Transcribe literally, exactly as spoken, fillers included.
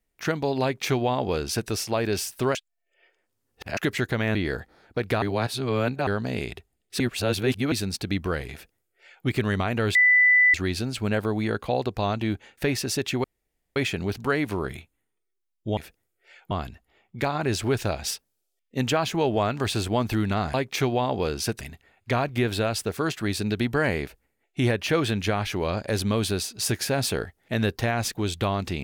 tremble like chihuahuas at the slightest threat. Scripture command fear, but God and are made. So says reasons to be brave. We can remind ourselves reasons whenever we are called upon to face a situation with bravery. One. God is with us. In Joshua one, verses one through nine, like chihuahuas at the God gives us the first reason to be brave. He had chosen Joshua as Moses' successor, and the task was daunting.